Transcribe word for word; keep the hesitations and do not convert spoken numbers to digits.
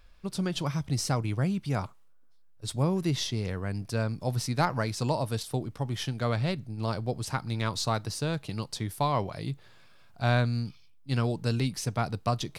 Not to mention what happened in Saudi Arabia as well this year. And um, obviously that race, a lot of us thought we probably shouldn't go ahead in like what was happening outside the circuit, not too far away. Um, you know, the leaks about the budget